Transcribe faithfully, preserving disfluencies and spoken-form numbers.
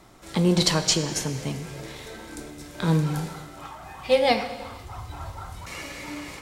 I need to talk to you about something. Um... Hey there.